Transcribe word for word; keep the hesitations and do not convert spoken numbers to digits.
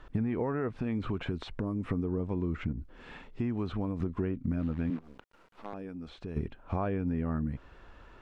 In the order of things which had sprung from the Revolution, he was one of the great men of England, high in the state, high in the army.